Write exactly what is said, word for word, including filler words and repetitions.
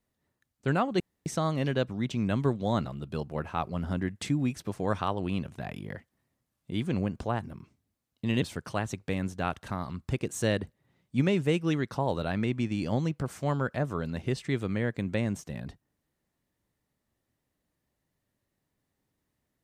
Their novelty song ended up reaching number one on the Billboard Hot one hundred two weeks before Halloween of that year. It even went platinum. In an interview for classic bands dot com, Pickett said, "You may vaguely recall that I may be the only performer ever in the history of American Bandstand